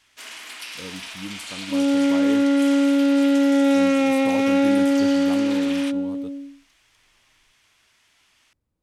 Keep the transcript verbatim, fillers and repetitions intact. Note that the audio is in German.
ähm, für jeden Strang mal vorbei. Und es dauert dann dementsprechend lange und so hat das